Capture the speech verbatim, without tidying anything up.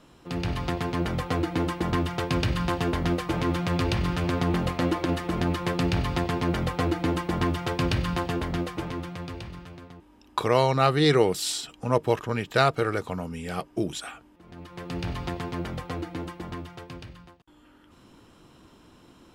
Coronavirus, un'opportunità per l'economia U S A.